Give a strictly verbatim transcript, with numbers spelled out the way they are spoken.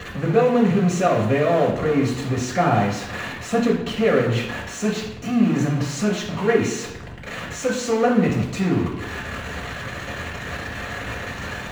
The bellman himself they all praised to the skies. Such a carriage, such ease and such grace, such solemnity too.